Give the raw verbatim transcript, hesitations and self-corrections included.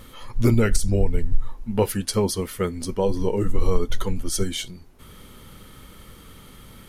The next morning, Buffy tells her friends about the overheard conversation.